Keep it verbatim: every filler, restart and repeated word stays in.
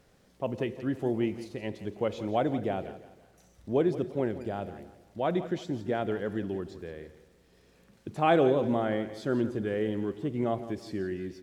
Probably take three, four weeks to answer the question, why do we gather? What is the point of gathering? Why do Christians gather every Lord's Day? The title of my sermon today, and we're kicking off this series,